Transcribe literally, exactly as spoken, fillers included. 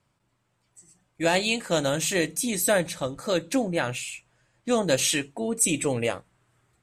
原因可能是计算乘客重量时用的是估计重量。